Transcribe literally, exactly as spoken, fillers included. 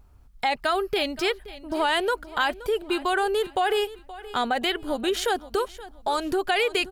অ্যাকাউন্ট্যান্টের ভয়ানক আর্থিক বিবরণীর পরে আমাদের ভবিষ্যৎ তো অন্ধকারই দেখতে